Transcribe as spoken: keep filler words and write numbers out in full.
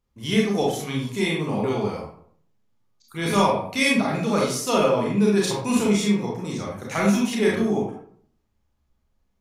이해도가 없으면 이 게임은 어려워요. 그래서 게임 난이도가 있어요. 있는데 접근성이 쉬운 것 뿐이죠. 그러니까 단순 킬에도